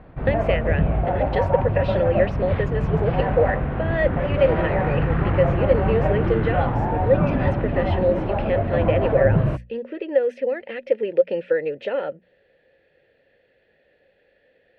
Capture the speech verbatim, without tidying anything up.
I'm Sandra, and I'm just the professional your small business was looking for. But you didn't hire me, because you didn't use LinkedIn Jobs. LinkedIn has professionals you can't find anywhere else, including those who aren't actively looking for a new job,